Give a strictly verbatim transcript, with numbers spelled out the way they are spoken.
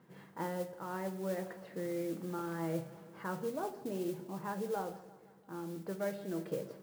as I work through my How He Loves Me or How He Loves um, devotional kit.